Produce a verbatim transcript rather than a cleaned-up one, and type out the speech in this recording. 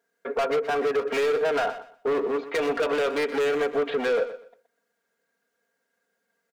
पाकिस्तान के जो प्लेयर है ना, उसके मुकाबले अभी प्लेयर में कुछ